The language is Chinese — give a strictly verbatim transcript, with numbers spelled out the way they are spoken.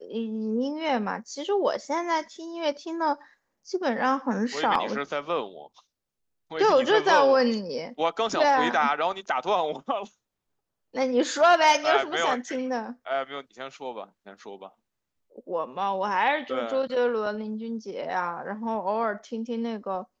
嗯，音乐嘛，其实我现在听音乐听的基本上很少。我以为你是在问我，我对，我就在问你。我刚想回答，啊、然后你打断我了。那你说呗，你有什么想听的？哎，哎没有，你先说吧，你先说吧。我嘛，我还是就周杰伦、林俊杰呀、啊，然后偶尔听听那个